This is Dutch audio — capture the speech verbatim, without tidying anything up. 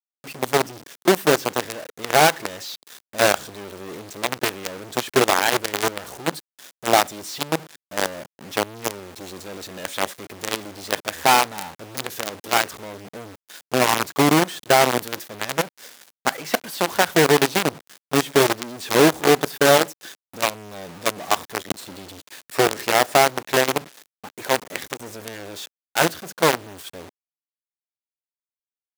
heb je bijvoorbeeld een oefenwedstrijd tegen Heracles uh, gedurende de interlandperiode. En toen speelde hij weer heel erg goed. Dan laat hij het zien. Uh, Jamil, die zit wel eens in de F C Afrika Daily, die zegt bij Ghana, het middenveld draait gewoon om Mohamed Kudus. Daar moeten we het van hebben. Maar ik zou het zo graag weer willen zien. Nu speelde hij iets hoger op het veld dan, uh, dan de achtpositie die hij vorig jaar vaak bekleedde. Maar ik hoop echt dat het er weer eens uit gaat komen of zo.